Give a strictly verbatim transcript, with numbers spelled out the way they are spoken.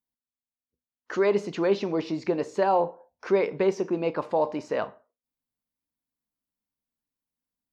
create a situation where she's going to sell, create, basically make a faulty sale.